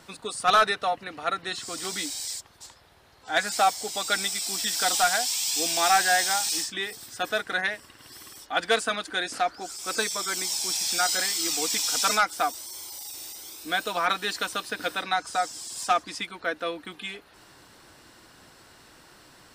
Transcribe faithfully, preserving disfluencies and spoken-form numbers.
उसको सलाह देता हूँ अपने भारत देश को, जो भी ऐसे सांप को पकड़ने की कोशिश करता है वो मारा जाएगा, इसलिए सतर्क रहे। अजगर समझकर इस सांप को कतई पकड़ने की कोशिश ना करें, ये बहुत ही खतरनाक सांप, मैं तो भारत देश का सबसे खतरनाक सांप इसी को कहता हूँ, क्योंकि